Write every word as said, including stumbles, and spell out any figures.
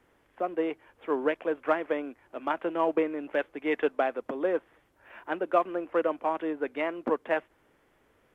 Sunday through reckless driving, a matter now being investigated by the police. And the governing Freedom Party is again protests